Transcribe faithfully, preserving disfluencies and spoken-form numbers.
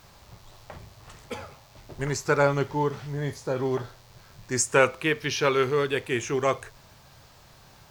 Miniszterelnök úr, miniszter úr, tisztelt képviselő hölgyek és urak!